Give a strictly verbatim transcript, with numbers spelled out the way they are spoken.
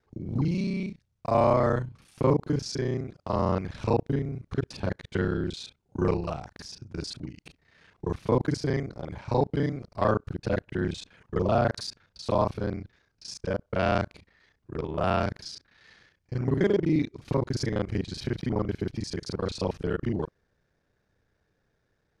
We are focusing on helping protectors relax this week. We're focusing on helping our protectors relax, soften, step back, relax. And we're going to be focusing on pages fifty-one to fifty-six of our self-therapy work.